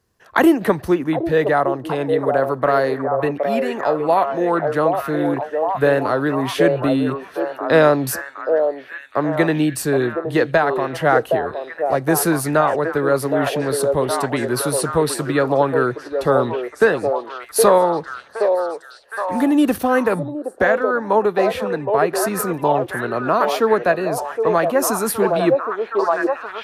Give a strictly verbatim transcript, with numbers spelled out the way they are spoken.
I didn't completely pig out on candy and whatever, but I've been eating a lot more junk food than I really should be, and I'm gonna need to get back on track here. Like, this is not what the resolution was supposed to be. This was supposed to be a longer-term thing. So, I'm gonna need to find a better motivation than bike season long-term, and I'm not sure what that is, but my guess is this would be a